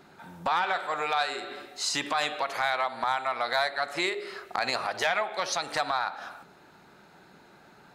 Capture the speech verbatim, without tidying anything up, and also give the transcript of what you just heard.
बालकहरूलाई सिपाही पठाएर मार्न लगाएका थिए अनि हजारौंको संख्यामा